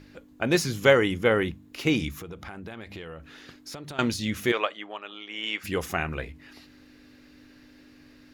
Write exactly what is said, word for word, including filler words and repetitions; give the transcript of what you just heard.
And this is very, very key for the pandemic era. Sometimes you feel like you want to leave your family.